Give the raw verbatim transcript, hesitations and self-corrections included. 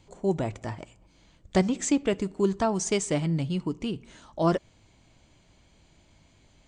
खो बैठता है। तनिक सी प्रतिकूलता उसे सहन नहीं होती और